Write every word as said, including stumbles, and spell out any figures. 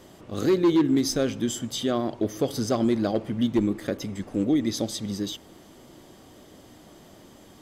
Relayer le message de soutien aux forces armées de la République démocratique du Congo et des sensibilisations.